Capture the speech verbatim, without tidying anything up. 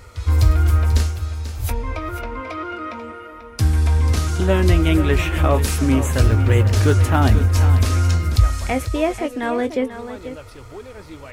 Learning English helps me celebrate good times. S B S acknowledges